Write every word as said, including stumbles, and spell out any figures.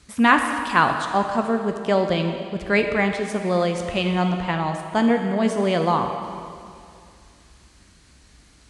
This massive couch, all covered with gilding, with great branches of lilies painted on the panels, thundered noisily along.